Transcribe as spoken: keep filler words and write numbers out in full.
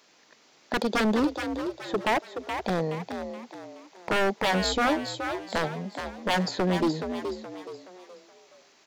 Adidandi, Subhat, and Ko Kwan Shui, and Wan Sung Lee.